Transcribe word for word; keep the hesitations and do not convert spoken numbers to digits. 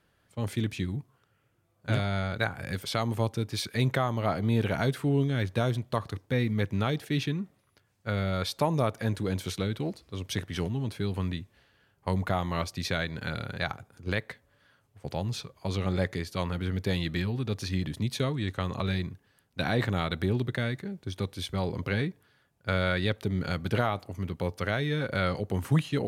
van Philips Hue. Ja. Uh, ja, even samenvatten. Het is één camera en meerdere uitvoeringen. Hij is duizend tachtig p met night vision. Uh, standaard end-to-end versleuteld. Dat is op zich bijzonder, want veel van die homecamera's die zijn uh, ja, lek. Of althans, als er een lek is, dan hebben ze meteen je beelden. Dat is hier dus niet zo. Je kan alleen de eigenaar de beelden bekijken. Dus dat is wel een pre. Uh, je hebt hem uh, bedraad of met de batterijen uh, op een voetje